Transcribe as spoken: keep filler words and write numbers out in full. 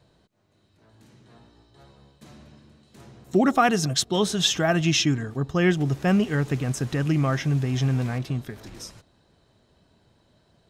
Fortified is an explosive strategy shooter where players will defend the Earth against a deadly Martian invasion in the nineteen fifties.